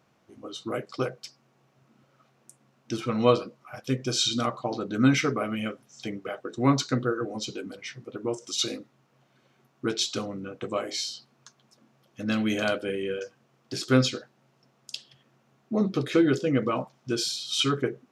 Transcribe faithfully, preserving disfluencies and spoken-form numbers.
It was right-clicked. This one wasn't. I think this is now called a diminisher, but I may have the thing backwards. One's a comparator, one's a diminisher, but they're both the same Redstone uh, device. And then we have a uh, dispenser. One peculiar thing about this circuit